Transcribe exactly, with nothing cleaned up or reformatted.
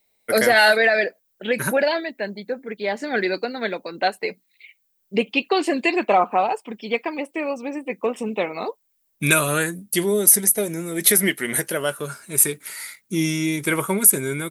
Okay. O sea, a ver, a ver, recuérdame Ajá. tantito porque ya se me olvidó cuando me lo contaste. ¿De qué call center te trabajabas? Porque ya cambiaste dos veces de call center, ¿no? No, llevo, solo estaba en uno. De hecho, es mi primer trabajo ese. Y trabajamos en uno